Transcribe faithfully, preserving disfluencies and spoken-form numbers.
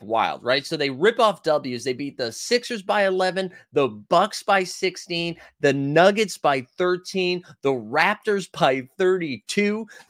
wild, right? So they rip off W's. They beat the Sixers by eleven, the Bucks by sixteen, the Nuggets by thirteen, the Raptors by thirty-two,